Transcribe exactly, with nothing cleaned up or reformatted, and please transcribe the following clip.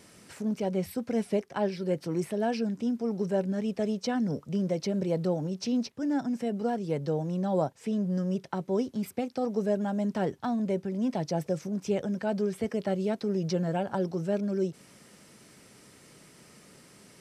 Funcția de subprefect al județului Sălaj în timpul guvernării Tăricianu, din decembrie două mii cinci până în februarie două mii nouă, fiind numit apoi inspector guvernamental. A îndeplinit această funcție în cadrul Secretariatului General al Guvernului.